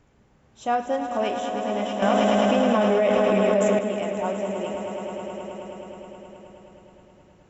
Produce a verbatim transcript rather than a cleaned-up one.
Shelton College International, Queen Margaret University and Fountain Lake.